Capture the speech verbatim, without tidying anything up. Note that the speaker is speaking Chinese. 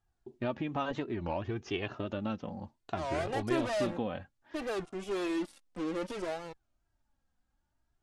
你要乒乓球、羽毛球结合的那种感觉，哦、我没有试过哎。这个就是比如说这种